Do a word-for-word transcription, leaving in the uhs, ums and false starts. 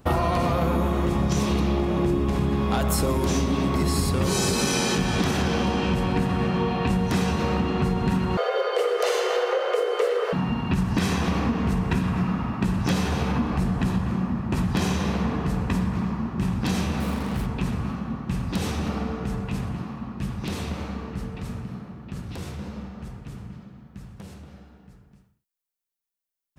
I told you so.